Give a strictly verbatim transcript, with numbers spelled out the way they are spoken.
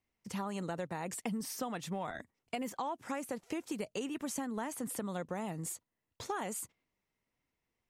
Italian leather bags, and so much more. And is all priced at fifty to eighty percent less than similar brands. Plus,